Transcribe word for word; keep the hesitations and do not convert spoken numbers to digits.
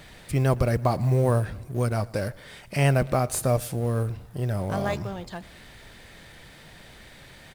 you know, but I bought more wood out there. And I bought stuff for, you know. I um, like when we talk.